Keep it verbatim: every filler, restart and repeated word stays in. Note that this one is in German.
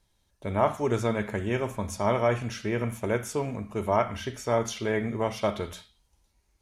Danach wurde seine Karriere von zahlreichen schweren Verletzungen und privaten Schicksalsschlägen überschattet.